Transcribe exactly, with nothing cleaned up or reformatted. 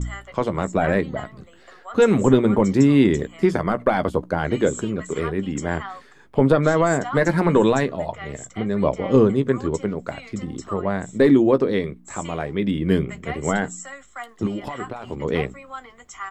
เขาสามารถแปลได้อีกแบบเพื่อนผมคนนึงเป็นคนที่ที่สามารถแปลประสบการณ์ที่เกิดขึ้นกับตัวเองได้ดีมากผมจำได้ว่าแม้กระทั่งมันโดนไล่ออกเนี่ยมันยังบอกว่าเออนี่เป็นถือว่าเป็นโอกาสที่ดีเพราะว่าได้รู้ว่าตัวเองทำอะไรไม่ดีหนึ่งหมายถึงว่ารู้ข้อผิดพลาดของตัวเอง